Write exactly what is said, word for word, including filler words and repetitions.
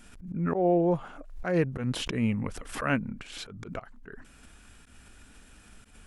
"No, I had been staying with a friend," said the doctor.